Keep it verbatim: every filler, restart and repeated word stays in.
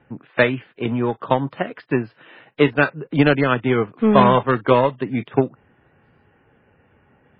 faith in your context? Is is that, you know, the idea of mm. Father God that you talk